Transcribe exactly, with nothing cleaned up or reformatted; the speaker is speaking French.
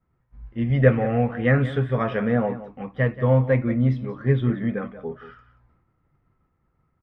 Évidemment, rien ne se fera jamais en, en cas d'antagonisme résolu d'un proche.